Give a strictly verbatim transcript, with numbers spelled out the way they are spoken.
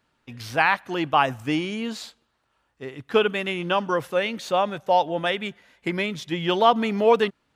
exactly by these. It could have been any number of things. Some have thought, well, maybe he means, do you love me more than